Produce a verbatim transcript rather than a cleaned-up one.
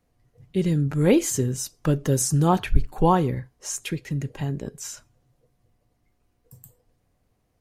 It embraces, but does not require, strict independence.